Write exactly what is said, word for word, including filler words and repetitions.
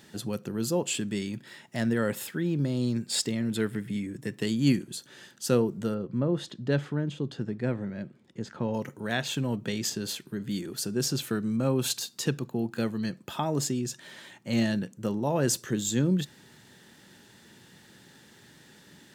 is what the results should be. And there are three main standards of review that they use. So the most deferential to the government is called rational basis review. So this is for most typical government policies, and the law is presumed